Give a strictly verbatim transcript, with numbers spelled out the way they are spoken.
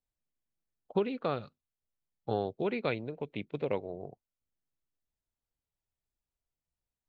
꼬리가, 어, 꼬리가 있는 것도 이쁘더라고.